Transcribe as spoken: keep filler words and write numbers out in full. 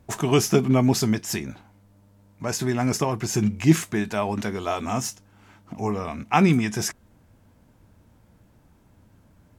aufgerüstet und dann musst du mitziehen. Weißt du, wie lange es dauert, bis du ein GIF-Bild da runtergeladen hast? Oder ein animiertes